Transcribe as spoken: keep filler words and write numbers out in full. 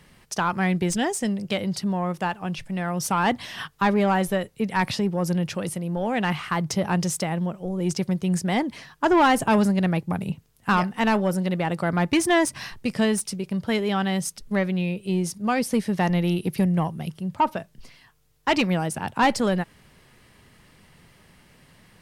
start my own business and get into more of that entrepreneurial side, I realized that it actually wasn't a choice anymore, and I had to understand what all these different things meant. Otherwise, I wasn't going to make money. Um, yeah. And I wasn't going to be able to grow my business because, to be completely honest, revenue is mostly for vanity if you're not making profit. I didn't realize that. I had to learn that.